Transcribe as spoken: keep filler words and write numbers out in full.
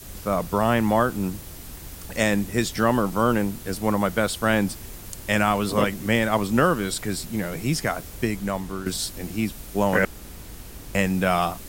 uh, Brian Martin, and his drummer Vernon is one of my best friends. And I was like, man, I was nervous because, you know, he's got big numbers and he's blowing. Yeah. And uh,